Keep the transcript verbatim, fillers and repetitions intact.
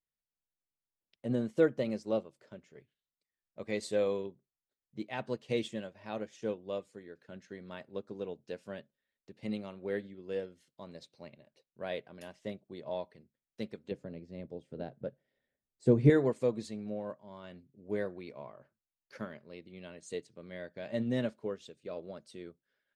And then the third thing is love of country. Okay, so the application of how to show love for your country might look a little different depending on where you live on this planet, right? I mean, I think we all can think of different examples for that. But so here we're focusing more on where we are currently, the United States of America. And then, of course, if y'all want to,